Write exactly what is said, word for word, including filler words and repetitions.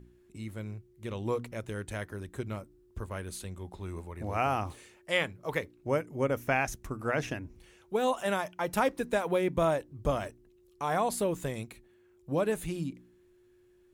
even get a look at their attacker. They could not provide a single clue of what he wow. looked like. And, okay. What what a fast progression. Well, and I, I typed it that way, but but I also think, what if he